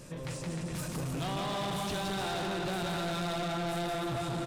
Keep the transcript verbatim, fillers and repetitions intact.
نام کردم